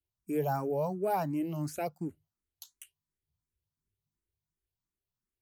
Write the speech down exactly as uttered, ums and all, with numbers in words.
Ìràwọ̀ wà nínú sákù.